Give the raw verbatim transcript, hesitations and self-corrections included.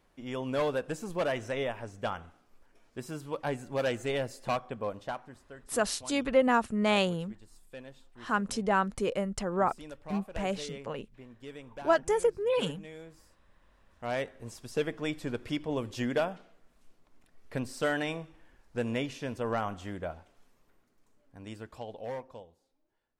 you'll know that this is what Isaiah has done. This is what, what Isaiah has talked about in chapters thirteen. It's a stupid enough name, Humpty Dumpty interrupt impatiently. What does it mean? News, right, and specifically to the people of Judah concerning the nations around Judah. And these are called oracles.